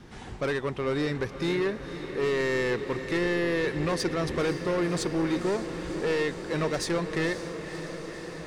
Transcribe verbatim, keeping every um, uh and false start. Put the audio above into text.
para que Contraloría investigue eh, por qué no se transparentó y no se publicó eh, en ocasión que